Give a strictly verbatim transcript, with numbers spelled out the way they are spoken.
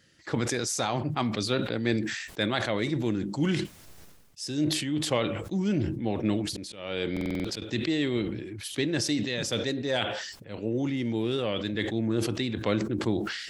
kommer til at savne ham på søndag, men Danmark har jo ikke vundet guld siden tyve tolv uden Morten Olsen, så, øhm, så det bliver jo spændende at se det, altså den der rolige måde og den der gode måde at fordele boldene på.